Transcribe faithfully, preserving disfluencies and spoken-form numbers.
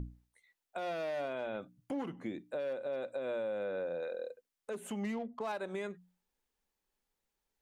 Uh, porque uh, uh, uh, assumiu claramente